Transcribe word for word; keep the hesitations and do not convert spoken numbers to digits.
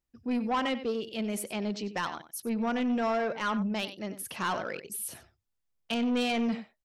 we want to be in this energy balance. We want to know our maintenance calories. And then